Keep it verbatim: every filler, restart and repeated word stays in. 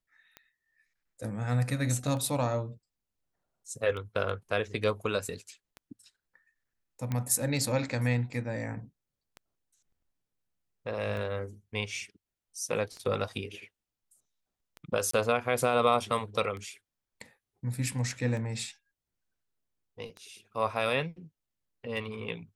تمام، انا كده جبتها بسرعة أوي. بس حلو، انت بتعرف تجاوب كل اسئلتي. طب ما تسألني سؤال كمان كده يعني. آه ماشي. اسالك سؤال اخير، بس هسألك حاجه سهله بقى عشان انا مضطر امشي. مفيش مشكلة، ماشي. ماشي، هو حيوان يعني